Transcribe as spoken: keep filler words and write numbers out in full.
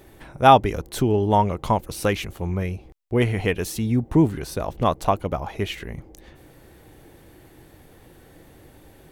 That'll be a too long a conversation for me. We're here to see you prove yourself, not talk about history.